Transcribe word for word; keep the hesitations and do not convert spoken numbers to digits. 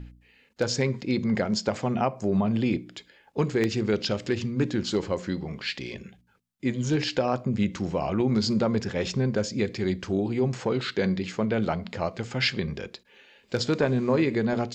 Das hängt eben ganz davon ab, wo man lebt und welche wirtschaftlichen Mittel zur Verfügung stehen. Inselstaaten wie Tuvalu müssen damit rechnen, dass ihr Territorium vollständig von der Landkarte verschwindet. Das wird eine neue Generation